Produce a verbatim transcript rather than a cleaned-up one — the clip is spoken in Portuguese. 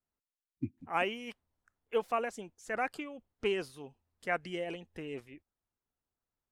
Aí eu falei assim, será que o peso que a de Ellen teve